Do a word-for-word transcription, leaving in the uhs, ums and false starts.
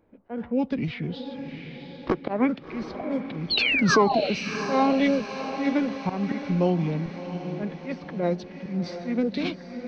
are water issues. The current Eskom debt resulted in astounding seven hundred million and escalates between seventy